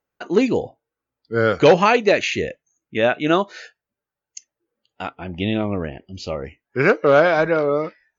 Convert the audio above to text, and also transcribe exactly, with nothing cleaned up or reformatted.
legal. Yeah. Go hide that shit. Yeah, you know. I- I'm getting on a rant. I'm sorry. Is that right? I don't know.